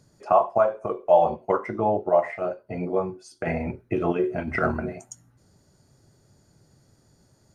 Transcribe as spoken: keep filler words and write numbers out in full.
Top flight football in Portugal, Russia, England, Spain, Italy, and Germany.